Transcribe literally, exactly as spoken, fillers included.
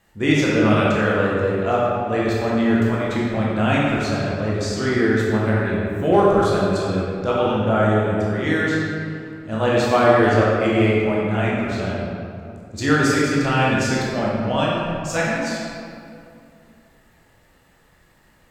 These have been on a tear lately, up latest one year twenty-two point nine percent, latest three years one hundred four percent, so they've doubled in value in three years, and latest five years up eighty-eight point nine percent. zero to sixty time in six point one seconds.